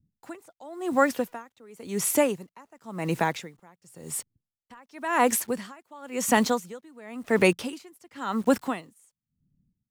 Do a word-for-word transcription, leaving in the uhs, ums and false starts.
Quince only works with factories that use safe and ethical manufacturing practices. Pack your bags with high-quality essentials you'll be wearing for vacations to come with Quince.